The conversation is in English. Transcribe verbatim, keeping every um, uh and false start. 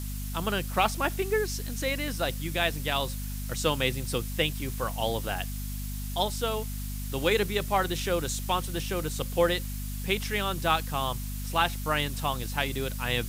I'm going to cross my fingers and say it is. Like, you guys and gals are so amazing, so thank you for all of that. Also, the way to be a part of the show, to sponsor the show, to support it, patreon dot com slash Brian Tong is how you do it. I am